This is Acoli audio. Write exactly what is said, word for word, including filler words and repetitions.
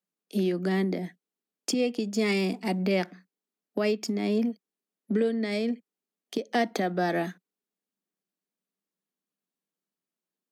i Uganda tye ki jange adek White Nile, Blue Nile ki Atta Bara.